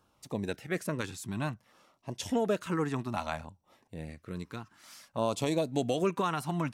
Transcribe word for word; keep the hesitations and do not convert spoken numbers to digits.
겁니다. 태백산 가셨으면은 한 천오백 칼로리 정도 나가요. 예, 그러니까 어 저희가 뭐 먹을 거 하나 선물